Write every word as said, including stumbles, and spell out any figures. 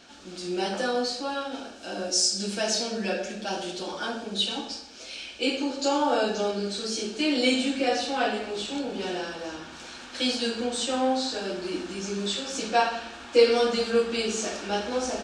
du matin au soir, euh, de façon la plupart du temps inconsciente. Et pourtant, euh, dans notre société, l'éducation à l'émotion, ou bien la, la prise de conscience euh, des, des émotions, c'est pas tellement développé. Ça, maintenant, ça